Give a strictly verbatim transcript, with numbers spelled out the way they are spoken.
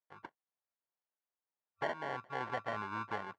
Batman turns up on the weekend.